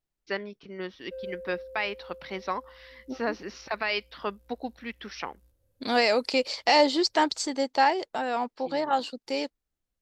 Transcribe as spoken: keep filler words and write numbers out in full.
amis qui ne, qui ne peuvent pas être présents, ça, ça va être beaucoup plus touchant. Ouais, ok. Euh, juste un petit détail, euh, on pourrait Dis-moi. rajouter